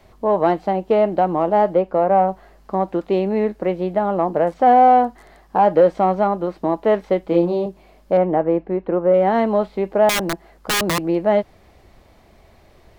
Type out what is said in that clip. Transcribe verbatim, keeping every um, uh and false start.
Au vingt-cinquième daman la décora, quand tout ému le président l'embrassa. À deux cents ans doucement elle s'éteignit, elle n'avait pu trouver un mot suprême comme il lui vint.